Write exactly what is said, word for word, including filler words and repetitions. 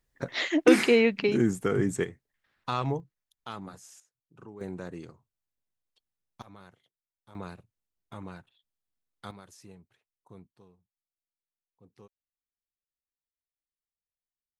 Ok, ok. Listo, dice. Amo, amas, Rubén Darío. Amar, amar, amar, amar siempre, con todo, con todo.